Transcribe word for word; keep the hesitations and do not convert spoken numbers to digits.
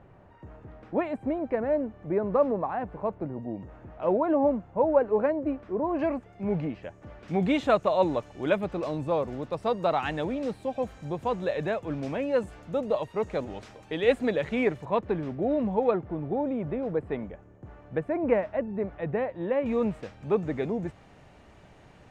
واسمين كمان بينضموا معاه في خط الهجوم، اولهم هو الاوغندي روجرز موجيشا. موجيشا تألق ولفت الانظار وتصدر عناوين الصحف بفضل ادائه المميز ضد افريقيا الوسطى. الاسم الاخير في خط الهجوم هو الكونغولي ديو باسنجا. باسنجا قدم اداء لا ينسى ضد جنوب